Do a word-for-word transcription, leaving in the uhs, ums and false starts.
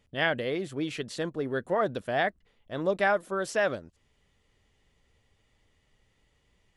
Nowadays, we should simply record the fact and look out for a seventh.